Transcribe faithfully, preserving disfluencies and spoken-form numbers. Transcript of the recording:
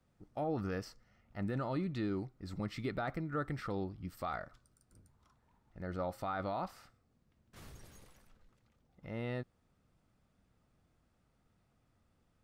all of this, and then all you do is once you get back into direct control, you fire. And there's all five off. And